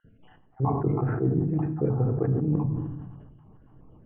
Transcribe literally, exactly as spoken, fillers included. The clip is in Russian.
Автоснисходительство господину